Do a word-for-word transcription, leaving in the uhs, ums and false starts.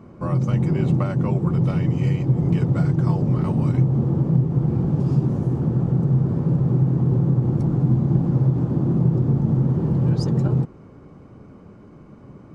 I think it is back over to ninety-eight and get back home that way.